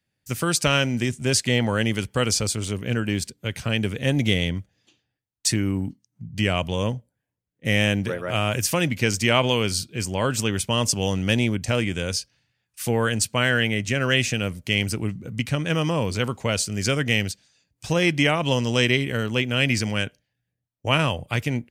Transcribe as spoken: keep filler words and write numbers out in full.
The first time th- this game or any of its predecessors have introduced a kind of end game to Diablo. And right, right. Uh, it's funny because Diablo is is largely responsible, and many would tell you this, for inspiring a generation of games that would become M M Os. EverQuest and these other games played Diablo in the late eight or late nineties and went, wow, I can